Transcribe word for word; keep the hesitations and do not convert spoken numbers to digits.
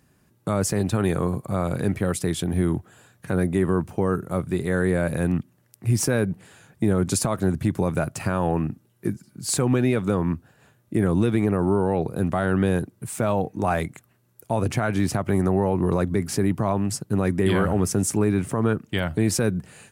uh, San Antonio uh, N P R station who kind of gave a report of the area. And he said, you know, just talking to the people of that town, it, so many of them, you know, living in a rural environment felt like all the tragedies happening in the world were like big city problems and like they yeah. were almost insulated from it. Yeah. And he said